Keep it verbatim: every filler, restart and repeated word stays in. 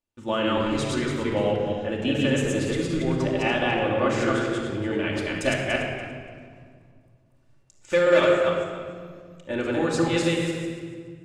line out is free football, and a defense that is too poor to add more rushers when you're max attack. Fair enough. And of course, if